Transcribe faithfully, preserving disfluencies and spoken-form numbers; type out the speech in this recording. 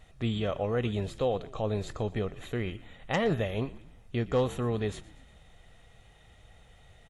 the uh, already installed Collins Cobuild three, and then you go through this